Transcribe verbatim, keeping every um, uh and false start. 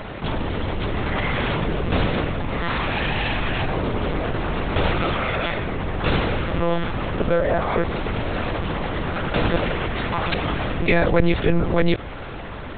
The very effort. Yeah, when you've been when you